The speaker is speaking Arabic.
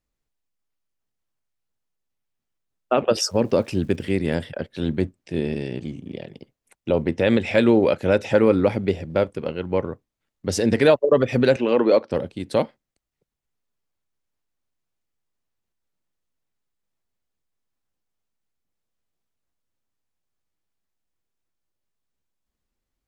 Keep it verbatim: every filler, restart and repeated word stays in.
لا بس برضه اكل البيت غير يا اخي. اكل البيت آه، يعني لو بيتعمل حلو واكلات حلوه اللي الواحد بيحبها بتبقى غير بره. بس انت كده بره بتحب الاكل الغربي اكتر اكيد صح؟